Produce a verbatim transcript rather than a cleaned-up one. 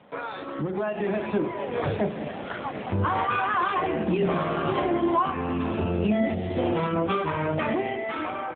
We're glad you're here too. I, you,